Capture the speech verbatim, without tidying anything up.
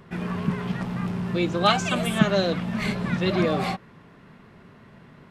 Wait, the last time we had a video